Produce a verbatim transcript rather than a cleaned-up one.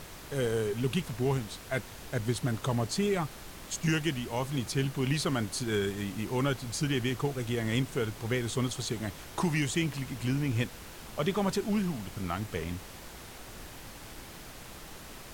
øh, logik for burhøns, at, at hvis man kommer til at styrke de offentlige tilbud, ligesom man øh, i, under de tidligere V K regeringer indførte private sundhedsforsikringer, kunne vi jo se en glidning hen. Og det kommer til at udhule på den lange bane.